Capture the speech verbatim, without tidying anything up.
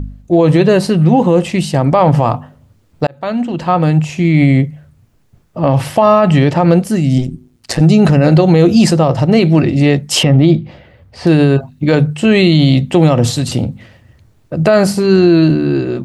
我觉得是如何去想办法来帮助他们去呃发掘他们自己曾经可能都没有意识到他内部的一些潜力，是一个最重要的事情。但是